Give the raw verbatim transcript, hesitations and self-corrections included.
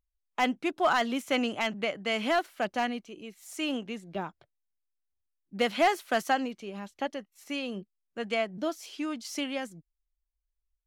And people are listening, and the, the health fraternity is seeing this gap. The health fraternity has started seeing that there are those huge, serious